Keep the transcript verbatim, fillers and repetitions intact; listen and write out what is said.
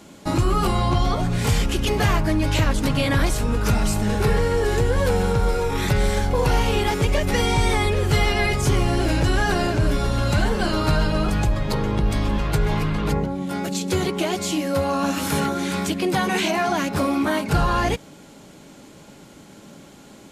Ooh, kicking back on your couch, making eyes from across the room. Wait, I think I've been there too. What you do to get you off? Taking down her hair like, oh my God.